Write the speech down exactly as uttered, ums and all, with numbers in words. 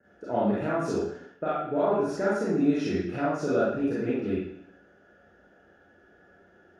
on the council. But while discussing the issue, Councillor Peter Binkley